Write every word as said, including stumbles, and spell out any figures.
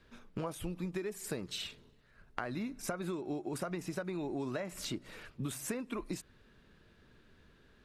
um assunto interessante. Ali, sabes, o, o, sabem, vocês sabem o, o leste do centro